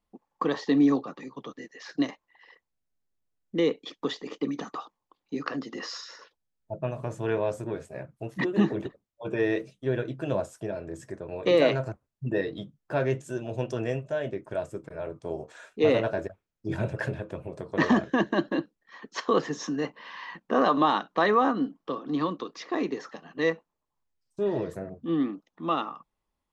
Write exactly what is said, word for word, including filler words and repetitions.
暮らしてみようかということでですね。で、引っ越してきてみたという感じです。なかなかそれはすごいですね。僕でも旅行でいろいろ行くのは好きなんですけども、えー、いざなんかでいっかげつ、もう本当年単位で暮らすってなると、なかなか違うのかなと思うところがある。そうですね。ただまあ、台湾と日本と近いですからね。そうですね。うん。まあ、